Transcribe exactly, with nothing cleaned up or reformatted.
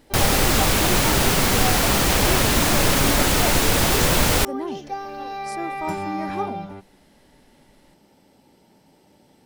The night, so far from your home.